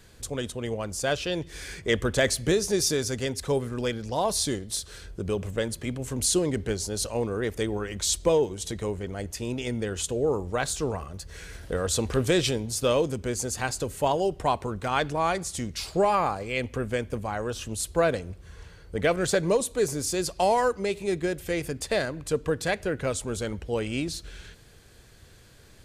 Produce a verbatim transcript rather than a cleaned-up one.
twenty twenty-one session. It protects businesses against COVID-related lawsuits. The bill prevents people from suing a business owner if they were exposed to COVID nineteen in their store or restaurant. There are some provisions, though. The business has to follow proper guidelines to try and prevent the virus from spreading. The governor said most businesses are making a good faith attempt to protect their customers and employees.